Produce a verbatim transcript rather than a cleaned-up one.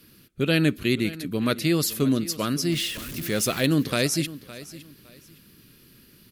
Hört eine Predigt über Matthäus fünfundzwanzig, die Verse einunddreißig